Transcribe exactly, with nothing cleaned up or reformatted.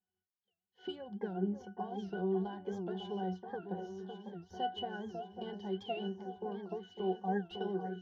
Field guns also lack a specialized purpose, such as anti-tank or coastal artillery.